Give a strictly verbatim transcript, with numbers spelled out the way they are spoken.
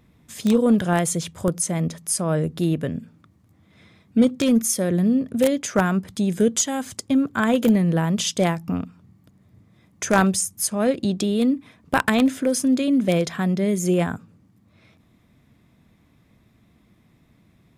vierunddreißig Prozent Zoll geben. Mit den Zöllen will Trump die Wirtschaft im eigenen Land stärken. Trumps Zollideen beeinflussen den Welthandel sehr.